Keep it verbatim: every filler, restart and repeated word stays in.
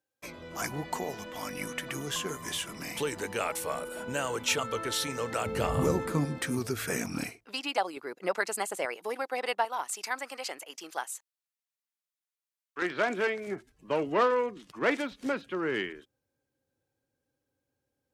I will call upon you to do a service for me. Play The Godfather, now at Chumba Casino dot com. Welcome to the family. V G W Group, no purchase necessary. Void where prohibited by law. See terms and conditions, eighteen plus. Presenting the world's greatest mysteries.